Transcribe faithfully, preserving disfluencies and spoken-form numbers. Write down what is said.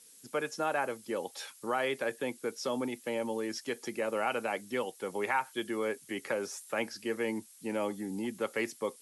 but it's not out of guilt, right? I think that so many families get together out of that guilt of we have to do it because Thanksgiving, you know, you need the Facebook